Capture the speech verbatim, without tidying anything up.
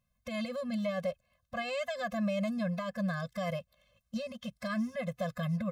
തെളിവുമില്ലാതെ പ്രേതകഥ മെനഞ്ഞുണ്ടാക്കുന്ന ആൾക്കാരെ എനിക്ക് കണ്ണെടുത്താൽ കണ്ടു.